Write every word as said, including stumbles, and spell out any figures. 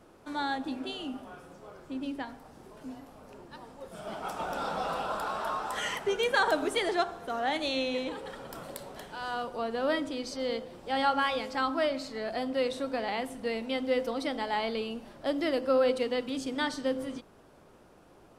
那么婷婷，婷婷桑，婷婷桑很不屑地说：“走了你。”呃，我的问题是：幺幺八演唱会时 ，N 队输给了 S 队，面对总选的来临 ，N 队的各位觉得比起那时的自己。